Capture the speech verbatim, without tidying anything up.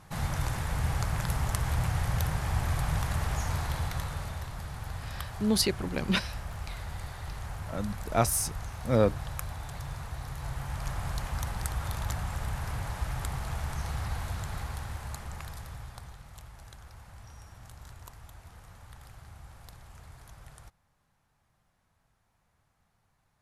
Но си е проблем. А, аз... А...